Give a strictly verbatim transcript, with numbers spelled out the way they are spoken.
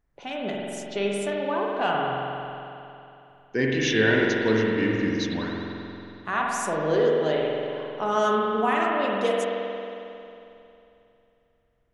Payments. Jason, welcome. Thank you, Sharon. It's a pleasure to be with you this morning. Absolutely. Um, why don't we get